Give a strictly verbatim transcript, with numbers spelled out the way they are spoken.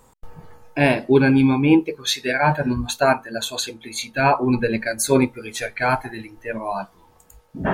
È unanimemente considerata, nonostante la sua semplicità, una delle canzoni più ricercate dell'intero album.